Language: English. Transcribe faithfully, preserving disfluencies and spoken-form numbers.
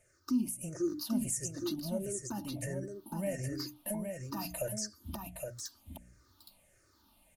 These include services to determine padding, padding, and reading, and reading die cuts. Die cuts.